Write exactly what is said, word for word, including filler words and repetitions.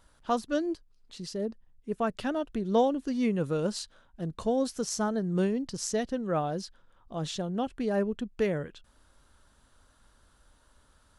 "Husband," she said, "if I cannot be Lord of the universe and cause the sun and moon to set and rise, I shall not be able to bear it."